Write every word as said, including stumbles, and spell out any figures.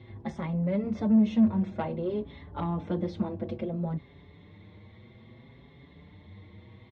assignment submission on Friday uh, for this one particular module.